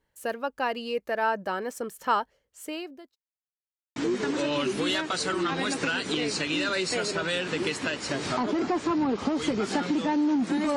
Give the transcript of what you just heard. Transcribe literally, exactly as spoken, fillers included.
सर्वकारीयेतरा दानसंस्था save the Os voy a pasar una muestra y enseguida vais a saber de qué está hecha. Acerca Samuel, José, le está explicando un poco.